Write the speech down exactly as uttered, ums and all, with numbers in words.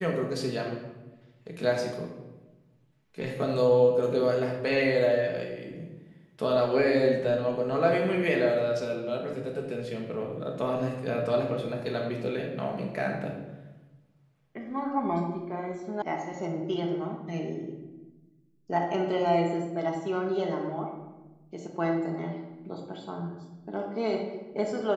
Yo creo que se llama, el clásico, que es cuando creo que va en la espera y toda la vuelta, no, pues no la vi muy bien, la verdad, o sea, no le presté tanta atención, pero a todas las, a todas las personas que la han visto, le, no, me encanta. Es muy romántica, es una que hace sentir, ¿no? El, la, entre la desesperación y el amor que se pueden tener dos personas. Creo que eso es lo